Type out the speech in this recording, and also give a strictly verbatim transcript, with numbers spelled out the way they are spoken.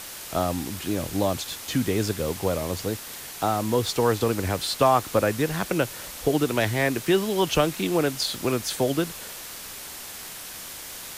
um, you know, launched two days ago, quite honestly. Um, most stores don't even have stock, but I did happen to hold it in my hand. It feels a little chunky when it's when it's folded.